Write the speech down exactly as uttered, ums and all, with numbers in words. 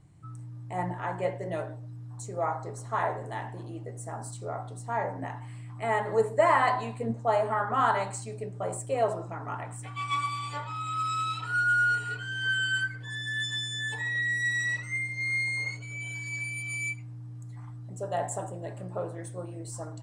and I get the note two octaves higher than that, the E that sounds two octaves higher than that. And with that, you can play harmonics, you can play scales with harmonics. And so that's something that composers will use sometimes.